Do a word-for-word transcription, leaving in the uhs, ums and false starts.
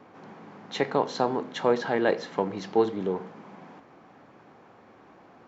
check out some choice highlights from his post below